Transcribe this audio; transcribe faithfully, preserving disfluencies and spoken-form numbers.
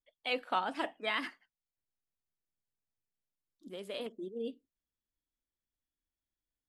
Ê, khó thật nha. Dễ dễ tí đi.